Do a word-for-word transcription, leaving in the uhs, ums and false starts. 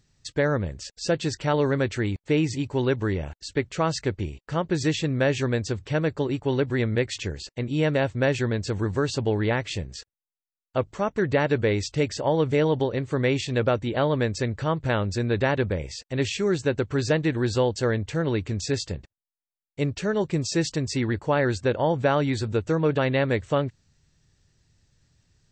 experiments, such as calorimetry, phase equilibria, spectroscopy, composition measurements of chemical equilibrium mixtures, and E M F measurements of reversible reactions. A proper database takes all available information about the elements and compounds in the database, and assures that the presented results are internally consistent. Internal consistency requires that all values of the thermodynamic function